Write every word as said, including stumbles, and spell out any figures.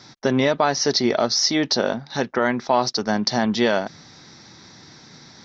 The nearby city of Ceuta had grown faster than Tangier.